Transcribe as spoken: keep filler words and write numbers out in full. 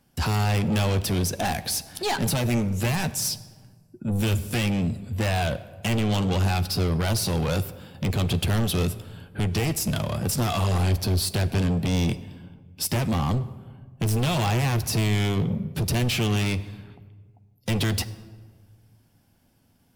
tie Noah to his ex. Yeah. And so I think that's the thing that anyone will have to wrestle with and come to terms with who dates Noah. It's not, oh, I have to step in and be stepmom. It's no, I have to potentially entertain